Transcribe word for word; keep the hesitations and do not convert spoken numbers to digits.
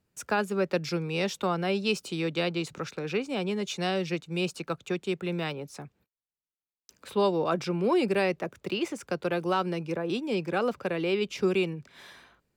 Сказывает Аджуме, что она и есть ее дядя из прошлой жизни, они начинают жить вместе, как тетя и племянница. К слову, Аджуму играет актриса, с которой главная героиня играла в «Королеве Чурин».